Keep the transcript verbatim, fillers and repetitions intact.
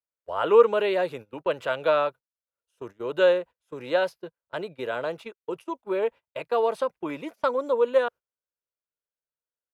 वालोर मरे ह्या हिंदू पंचांगाक! सुर्योदय, सुर्यास्त आनी गिराणांची अचूक वेळ एका वर्सा पयलींच सांगून दवरल्या!